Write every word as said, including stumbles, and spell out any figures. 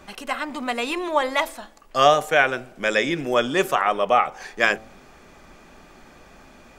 كده عنده ملايين مولفة. اه فعلا ملايين مولفة على بعض يعني.